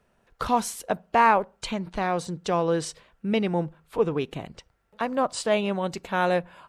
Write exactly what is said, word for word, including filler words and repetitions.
costs about ten thousand dollars minimum for the weekend. I'm not staying in Monte Carlo.